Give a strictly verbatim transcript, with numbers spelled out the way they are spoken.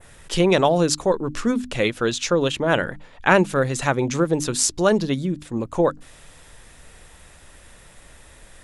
King and all his court reproved Kay for his churlish manner, and for his having driven so splendid a youth from the court.